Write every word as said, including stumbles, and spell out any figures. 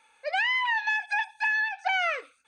No, let's do sandwiches!